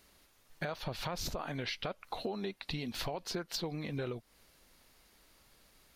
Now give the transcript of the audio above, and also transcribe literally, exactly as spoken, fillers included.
Er verfasste eine Stadtchronik, die in Fortsetzungen in der